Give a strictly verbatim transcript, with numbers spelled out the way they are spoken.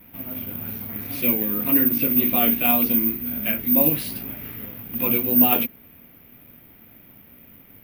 So we're one hundred seventy-five thousand at most, but it will modulate.